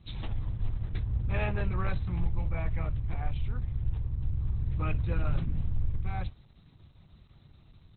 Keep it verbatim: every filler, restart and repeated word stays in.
And then the rest of them will go back out to pasture. But uh, the pasture